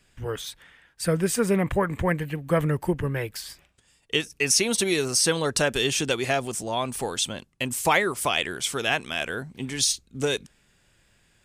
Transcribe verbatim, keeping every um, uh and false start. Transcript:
worse. So this is an important point that Governor Cooper makes. It it seems to be a similar type of issue that we have with law enforcement and firefighters, for that matter. And just the